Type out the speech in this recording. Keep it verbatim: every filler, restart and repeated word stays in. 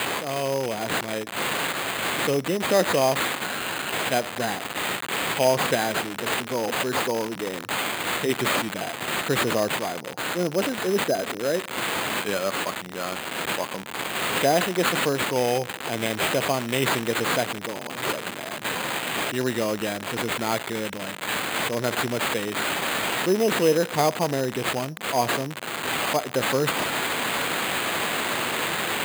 Oh, last night. So the game starts off, that's that. Paul Stastny gets the goal, first goal of the game. Hate to see that. Chris's arch rival. Was it? It was Stastny, right? Yeah, that fucking guy. Fuck him. Stastny gets the first goal, and then Stefan Noesen gets the second goal. I'm like, man, here we go again. This is not good. Like, don't have too much faith. Three minutes later, Kyle Palmieri gets one. Awesome. The first